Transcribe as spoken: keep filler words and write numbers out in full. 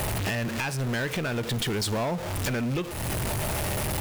And as an American, I looked into it as well, and it looked